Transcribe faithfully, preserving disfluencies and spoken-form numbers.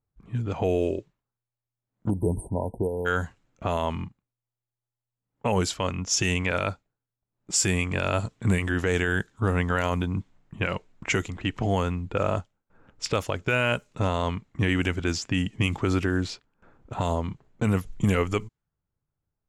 you know, the whole redemption arc there. Um, always fun seeing uh seeing uh an angry Vader running around and, you know, choking people and uh, stuff like that. Um, you know, even if it is the, the Inquisitors, um, and if, you know, the